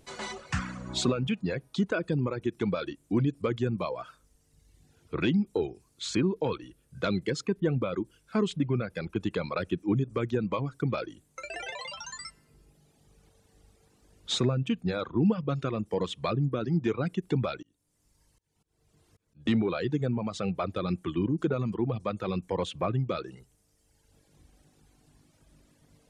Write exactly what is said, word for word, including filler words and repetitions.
Selanjutnya, kita akan merakit kembali unit bagian bawah. Ring O, seal oli, dan gasket yang baru harus digunakan ketika merakit unit bagian bawah kembali. Selanjutnya, rumah bantalan poros baling-baling dirakit kembali. Dimulai dengan memasang bantalan peluru ke dalam rumah bantalan poros baling-baling.